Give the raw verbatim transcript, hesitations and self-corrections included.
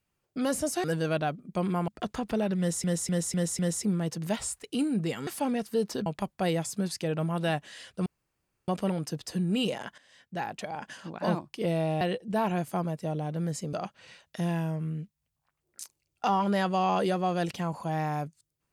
Men sen så när vi var där, mamma, att pappa lärde mig, mig, mig, mig, mig simma i typ Västindien. För mig att vi typ, och pappa är jazzmusikare, de hade, de var på någon typ turné där tror jag. Wow. Och eh, där har jag för mig att jag lärde mig simma. Um, ja, när jag var, jag var väl kanske